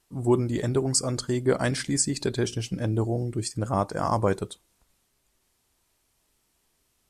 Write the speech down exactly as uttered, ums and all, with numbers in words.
wurden die Änderungsanträge einschließlich der technischen Änderungen durch den Rat erarbeitet.